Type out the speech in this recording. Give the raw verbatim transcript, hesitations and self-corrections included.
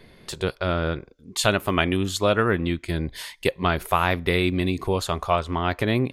to uh, sign up for my newsletter, and you can get my five-day mini course on cause marketing.